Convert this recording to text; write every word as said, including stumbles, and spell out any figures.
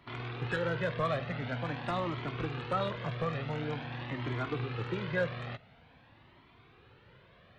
Muchas gracias a toda la gente que se ha conectado, los que han preguntado, a todos les hemos ido entregando sus noticias.